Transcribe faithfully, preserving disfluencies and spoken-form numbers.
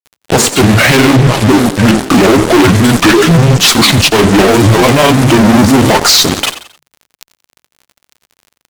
Auf dem hellen Grund mit blau-goldenen Decken zwischen zwei blauen Hörnern der Löwe wachsend.